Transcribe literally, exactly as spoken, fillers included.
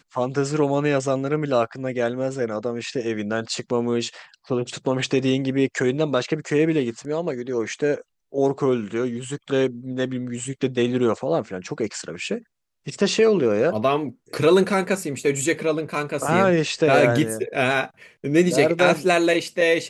fantezi romanı yazanların bile aklına gelmez yani. Adam işte evinden çıkmamış, kılıç tutmamış, dediğin gibi köyünden başka bir köye bile gitmiyor ama gidiyor işte ork öldürüyor. Yüzükle ne bileyim yüzükle deliriyor falan filan. Çok ekstra bir şey. İşte şey oluyor ya. Adam kralın kankasıyım işte, Cüce Kral'ın Ha kankasıyım. işte Ha git yani. ha, ne diyecek? Nereden Elflerle işte